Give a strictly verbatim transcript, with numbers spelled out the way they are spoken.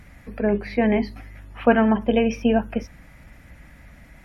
producciones fueron más televisivas que